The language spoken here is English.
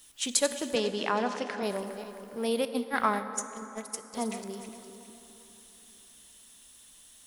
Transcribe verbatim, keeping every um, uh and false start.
She took the baby out of the cradle, laid it in her arms, and nursed it tenderly.